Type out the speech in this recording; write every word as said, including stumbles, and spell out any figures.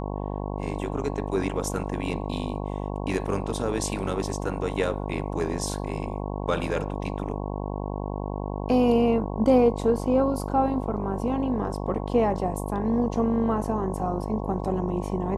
eh, yo creo que te puede ir bastante bien y, y de pronto sabes si una vez estando allá eh, puedes eh, validar tu título. Eh, de hecho, sí he buscado información y más porque allá están mucho más avanzados en cuanto a la medicina